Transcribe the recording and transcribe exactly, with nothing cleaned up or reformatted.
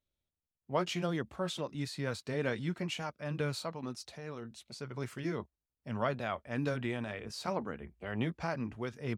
Once you know your personal E C S data, you can shop Endo supplements tailored specifically for you. And right now, Endo D N A is celebrating their new patent with a